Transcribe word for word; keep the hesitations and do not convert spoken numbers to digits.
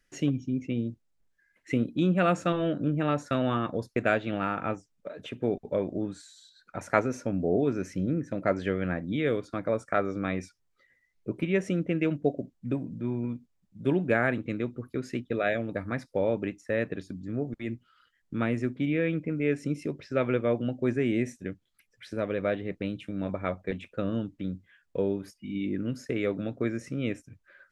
Sim, sim, sim. Sim, e em relação, em relação à hospedagem lá, as, tipo, os, as casas são boas, assim? São casas de alvenaria ou são aquelas casas mais... Eu queria, assim, entender um pouco do, do, do lugar, entendeu? Porque eu sei que lá é um lugar mais pobre, etc, subdesenvolvido. Mas eu queria entender, assim, se eu precisava levar alguma coisa extra. Se eu precisava levar, de repente, uma barraca de camping, ou se, não sei, alguma coisa assim extra.